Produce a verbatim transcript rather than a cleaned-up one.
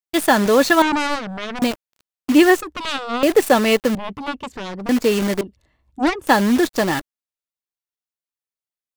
സന്തോഷവാനായ അമ്മാവനെ ദിവസത്തിലെ ഏത് സമയത്തും വീട്ടിലേക്ക് സ്വാഗതം ചെയ്യുന്നതിൽ ഞാൻ സന്തുഷ്ടനാണ്.